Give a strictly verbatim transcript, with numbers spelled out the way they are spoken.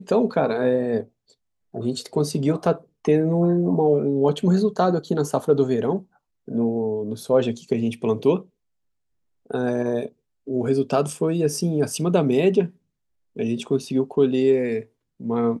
Então, cara, é, a gente conseguiu estar tendo uma- um ótimo resultado aqui na safra do verão, no, no soja aqui que a gente plantou. É, o resultado foi, assim, acima da média. A gente conseguiu colher uma,